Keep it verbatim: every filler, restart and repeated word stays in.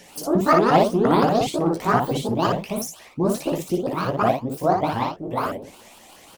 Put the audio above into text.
des umfangreichen malerischen und grafischen Werkes muss heftigen Arbeiten vorbehalten bleiben.